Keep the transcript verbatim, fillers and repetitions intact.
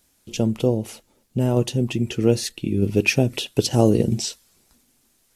jumped off, now attempting to rescue the trapped battalions.